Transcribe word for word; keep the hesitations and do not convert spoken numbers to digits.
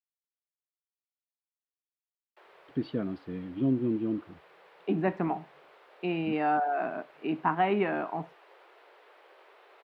Spécial, hein, c'est viande, viande, viande, quoi. Exactement. Mmh. Et heu et pareil, heu, en